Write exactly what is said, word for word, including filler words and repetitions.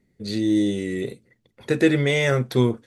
de entretenimento,